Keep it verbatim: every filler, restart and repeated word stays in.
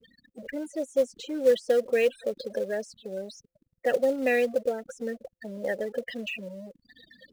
The princesses too were so grateful to the rescuers that one married the blacksmith and the other the countryman,